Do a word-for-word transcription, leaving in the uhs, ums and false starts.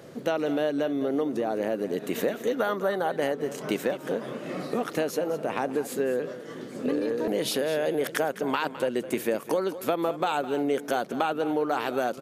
طالما لم نمضي على هذا الاتفاق، إذا أمضينا على هذا الاتفاق وقتها سنتحدث نقاط معطل الاتفاق. قلت فما بعض النقاط بعض الملاحظات